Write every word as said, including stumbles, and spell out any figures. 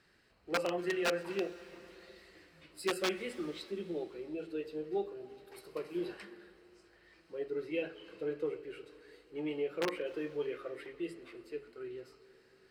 На самом деле я разделил все свои песни на четыре блока, и между этими блоками будут выступать люди, мои друзья, которые тоже пишут не менее хорошие, а то и более хорошие песни, чем те, которые я